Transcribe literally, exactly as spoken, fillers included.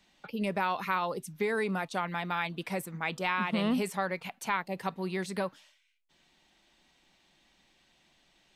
talking about how it's very much on my mind because of my dad mm-hmm. and his heart attack a couple years ago.